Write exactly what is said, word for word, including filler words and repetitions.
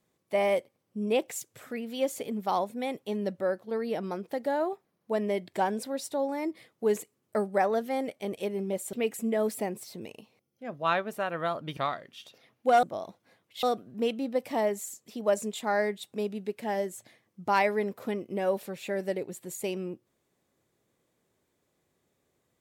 that Nick's previous involvement in the burglary a month ago, when the guns were stolen, was irrelevant and inadmissible. It makes no sense to me. Yeah, why was that irrelevant? Be charged? Well, well, maybe because he wasn't charged. Maybe because Byron couldn't know for sure that it was the same.